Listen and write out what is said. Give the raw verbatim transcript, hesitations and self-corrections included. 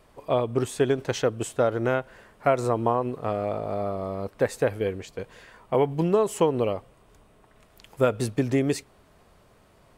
Brüsselin təşəbbüslərinə hər zaman dəstək vermişdi. Amma bundan sonra və biz bildiyimiz